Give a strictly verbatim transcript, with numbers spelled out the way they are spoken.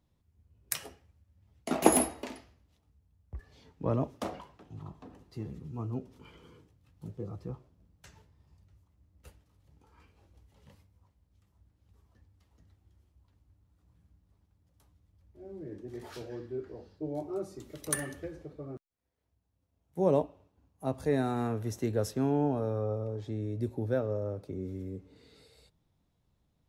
Voilà, on va tirer le mano températeur. Ah oui, Euro un, c'est quatre-vingt-treize quatre-vingt-treize. Voilà, après investigation, euh, j'ai découvert euh, que